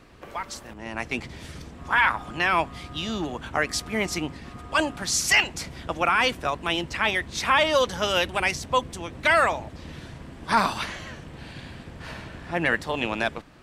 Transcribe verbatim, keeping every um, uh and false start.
Watch them, and I think, wow, now you are experiencing one percent of what I felt my entire childhood when I spoke to a girl. Wow. I've never told anyone that before.